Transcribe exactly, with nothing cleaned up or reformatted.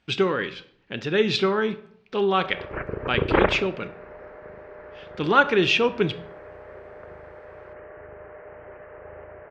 stories. And today's story, The Locket by Kate Chopin. The Locket is Chopin's